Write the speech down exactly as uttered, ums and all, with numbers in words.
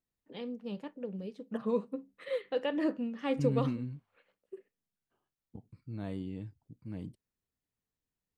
Em ngày cắt được mấy chục đầu. Có cắt được hai chục không? Ừm, một ngày một ngày